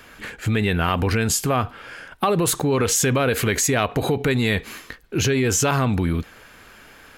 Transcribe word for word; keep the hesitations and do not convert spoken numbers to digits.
v mene náboženstva, alebo skôr sebareflexia a pochopenie, že je zahambujú.